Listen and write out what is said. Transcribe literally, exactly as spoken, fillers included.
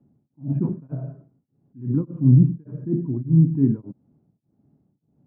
En surface, les blocs sont dispersés pour limiter leur